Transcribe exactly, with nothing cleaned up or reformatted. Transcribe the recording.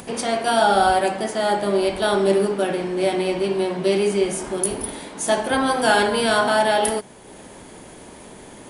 ఇచ్చాక రక్త శాతం ఎట్లా మెరుగుపడింది అనేది మేము బేరీజ్ చేసుకొని సక్రమంగా అన్ని ఆహారాలు